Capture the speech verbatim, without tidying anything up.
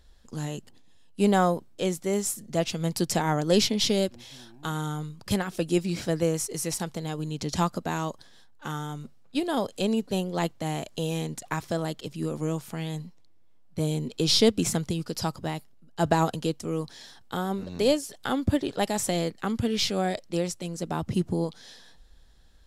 Like, you know, is this detrimental to our relationship? Mm-hmm. Um, can I forgive you for this? Is this something that we need to talk about? Um, you know, anything like that. And I feel like if you're a real friend, then it should be something you could talk about about and get through. Um, mm-hmm. There's, I'm pretty, like I said, I'm pretty sure there's things about people